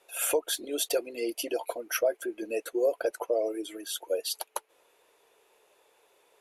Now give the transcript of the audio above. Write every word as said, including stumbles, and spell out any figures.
Fox News terminated her contract with the network at Crowley's request.